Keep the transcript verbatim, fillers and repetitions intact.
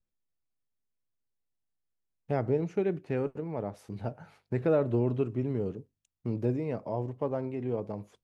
Ya benim şöyle bir teorim var aslında. Ne kadar doğrudur bilmiyorum. Hı, Dedin ya Avrupa'dan geliyor adam